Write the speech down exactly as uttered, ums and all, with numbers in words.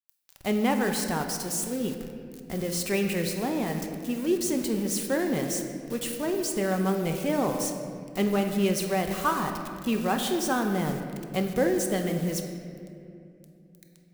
and never stops to sleep. And if strangers land, he leaps into his furnace, which flames there among the hills. And when he is red hot, he rushes on them, and burns them in his